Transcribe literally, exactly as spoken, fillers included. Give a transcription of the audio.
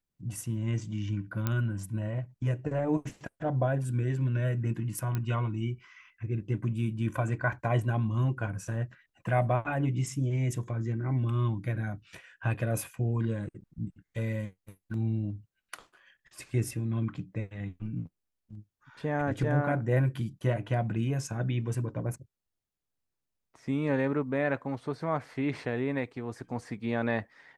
de ciência, de gincanas, né? E até os trabalhos mesmo, né? Dentro de sala de aula ali, aquele tempo de, de fazer cartaz na mão, cara, certo? Trabalho de ciência eu fazia na mão, que era aquelas folhas, é, no, esqueci o nome que tem, Tinha, é tipo um tinha. caderno que, que, que abria, sabe? E você botava essa. Sim, eu lembro bem, era como se fosse uma ficha ali, né, que você conseguia, né,